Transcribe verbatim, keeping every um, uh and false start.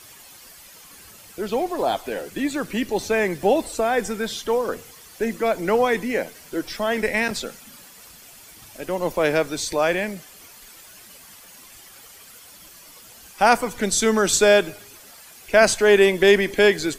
There's overlap there. These are people saying both sides of this story. They've got no idea. They're trying to answer. I don't know if I have this slide in. Half of consumers said castrating baby pigs is